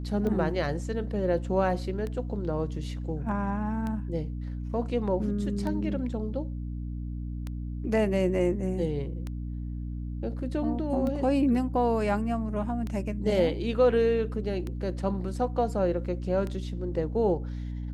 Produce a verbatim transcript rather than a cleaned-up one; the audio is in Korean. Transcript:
저는 음. 많이 안 쓰는 편이라 좋아하시면 쪼끔 넣어 주시고 아. 네. 거기에 뭐 후추, 참기름 음. 정도? 네네네네. 네. 어 그 어 정도 그럼 해 거의 있는 거 양념으로 하면 네. 되겠네요. 이거를 그냥 그러니까 전부 섞어서 이렇게 개어 주시면 되고